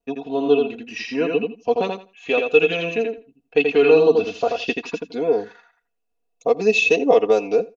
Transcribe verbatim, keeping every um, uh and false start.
kullanılır gibi düşünüyordum. Fakat fiyatları görünce pek öyle olmadığını fark ettim. Değil mi? Abi bir de şey var bende.